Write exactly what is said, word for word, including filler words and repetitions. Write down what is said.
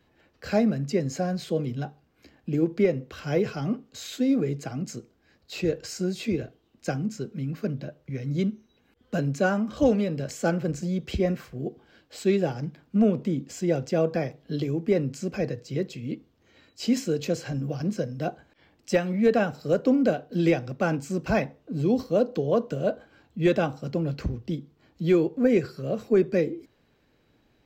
开门见山说明了刘辩排行虽为长子，却失去了长子名分的原因。本章后面的三分之一篇幅，虽然目的是要交代刘辩支派的结局，其实却是很完整的，将约旦河东的两个半支派如何夺得约旦河东的土地，又为何会被